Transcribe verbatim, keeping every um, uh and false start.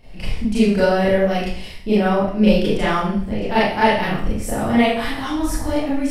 do good or like, you know, make it down. Like I, I, I don't think so. And I, I almost quit every